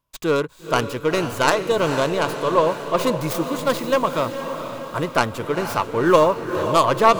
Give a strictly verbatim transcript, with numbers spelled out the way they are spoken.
तर तांचेकडेन जाय त्या रंगांनी आसतलो अशें दिसूंकच नाशिल्लें म्हाका, आनी तांचेकडेन सांपडलो तेन्ना अजाप